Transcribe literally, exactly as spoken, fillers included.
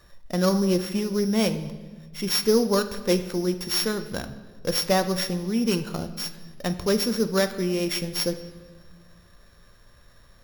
and only a few remained, she still worked faithfully to serve them, establishing reading huts and places of recreation such